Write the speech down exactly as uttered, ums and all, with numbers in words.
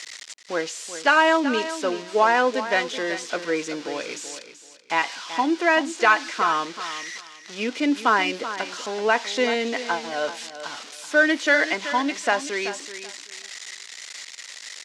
where style meets the wild adventures of raising boys. At home threads dot com, you can find a collection of furniture and home accessories